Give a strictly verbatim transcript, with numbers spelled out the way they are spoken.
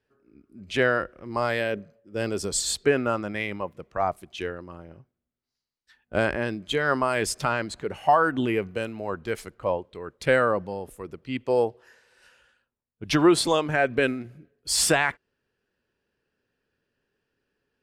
Jeremiah then is a spin on the name of the prophet Jeremiah. Uh, and Jeremiah's times could hardly have been more difficult or terrible for the people. Jerusalem had been sacked